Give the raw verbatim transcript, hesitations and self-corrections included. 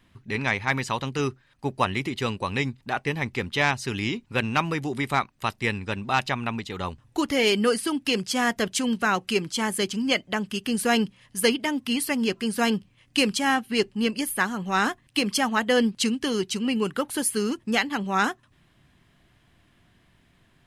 Đến ngày hai mươi sáu tháng tư, Cục Quản lý Thị trường Quảng Ninh đã tiến hành kiểm tra xử lý gần năm mươi vụ vi phạm, phạt tiền gần ba trăm năm mươi triệu đồng. Cụ thể, nội dung kiểm tra tập trung vào kiểm tra giấy chứng nhận đăng ký kinh doanh, giấy đăng ký doanh nghiệp kinh doanh, kiểm tra việc niêm yết giá hàng hóa, kiểm tra hóa đơn, chứng từ chứng minh nguồn gốc xuất xứ, nhãn hàng hóa.